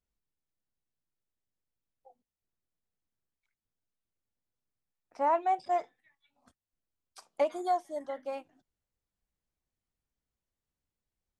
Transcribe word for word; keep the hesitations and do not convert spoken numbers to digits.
Realmente es que yo siento que